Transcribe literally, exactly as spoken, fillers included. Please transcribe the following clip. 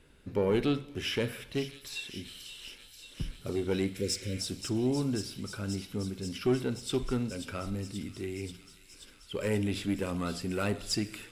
Beutelt, beschäftigt. Ich habe überlegt, was kannst du tun? Das, man kann nicht nur mit den Schultern zucken. Dann kam mir die Idee, so ähnlich wie damals in Leipzig,